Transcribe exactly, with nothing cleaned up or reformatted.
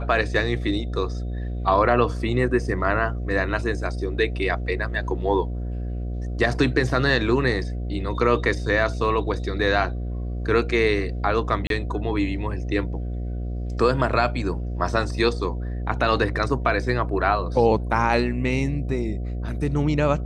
parecían infinitos. Ahora los fines de semana me dan la sensación de que apenas me acomodo. Ya estoy pensando en el lunes y no creo que sea solo cuestión de edad. Creo que algo cambió en cómo vivimos el tiempo. Todo es más rápido, más ansioso. Hasta los descansos parecen apurados. Totalmente. Antes no mirabas